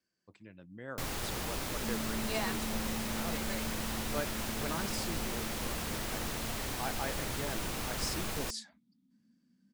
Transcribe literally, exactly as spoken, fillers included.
looking in a mirror, so what, what they're bringing yeah. out of me. But when I see your work, I, I again, I see this